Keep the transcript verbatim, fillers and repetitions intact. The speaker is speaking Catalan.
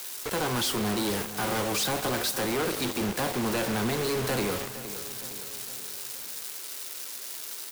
de maçoneria, arrebossat a l'exterior i pintat modernament l'interior.